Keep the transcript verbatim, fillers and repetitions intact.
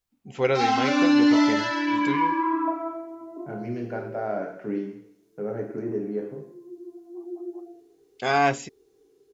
Fuera de Minecraft, yo creo que el tuyo. A mí me encanta Creed. ¿Sabes de Creed, el viejo? Ah, sí.